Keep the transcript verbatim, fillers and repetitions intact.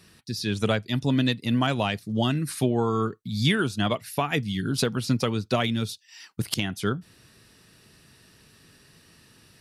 practices that I've implemented in my life, one for years now, about five years, ever since I was diagnosed with cancer.